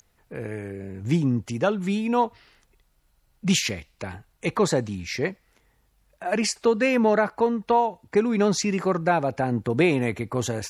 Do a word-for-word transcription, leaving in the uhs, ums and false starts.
eh, vinti dal vino, discetta. E cosa dice? Aristodemo raccontò che lui non si ricordava tanto bene che cosa